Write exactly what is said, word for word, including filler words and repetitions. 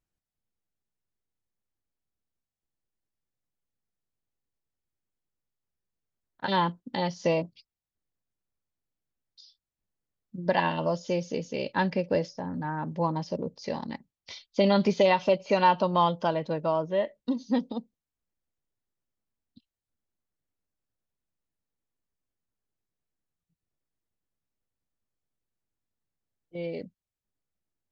Ah, eh sì, bravo, sì, sì, sì, anche questa è una buona soluzione. Se non ti sei affezionato molto alle tue cose. Sì.